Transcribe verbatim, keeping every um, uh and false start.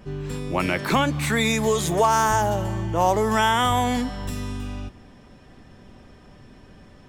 when the country was wild all around.